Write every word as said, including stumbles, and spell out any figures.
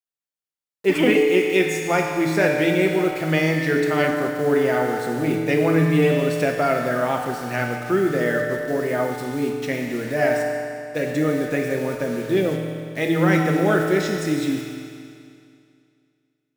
It's, it, it's like we said, being able to command your time for forty hours a week. They want to be able to step out of their office and have a crew there for forty hours a week, chained to a desk, that doing the things they want them to do. And you're right, the more efficiencies you